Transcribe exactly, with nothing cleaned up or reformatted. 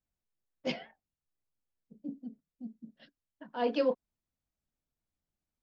Hay que buscar.